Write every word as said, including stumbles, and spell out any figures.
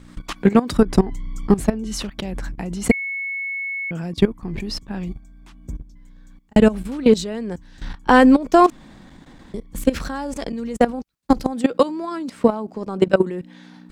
L'Entretemps, un samedi sur quatre à dix-sept heures sur Radio Campus Paris. Alors vous les jeunes, à mon temps, ces phrases, nous les avons entendues au moins une fois au cours d'un débat houleux.